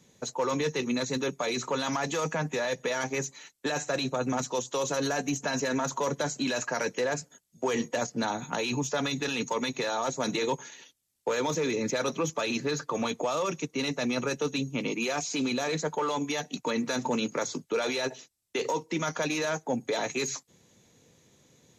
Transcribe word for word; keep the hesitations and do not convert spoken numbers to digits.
Colombia termina siendo el país con la mayor cantidad de peajes, las tarifas más costosas, las distancias más cortas y las carreteras vueltas nada. Ahí justamente en el informe que daba Juan Diego podemos evidenciar otros países como Ecuador, que tienen también retos de ingeniería similares a Colombia y cuentan con infraestructura vial de óptima calidad, con peajes